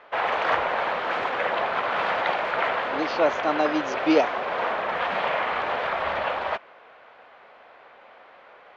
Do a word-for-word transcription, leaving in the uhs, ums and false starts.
Лишь остановить Сбер.